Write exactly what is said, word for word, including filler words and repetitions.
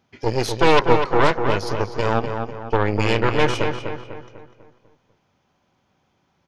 the historical correctness of the film during the intermission.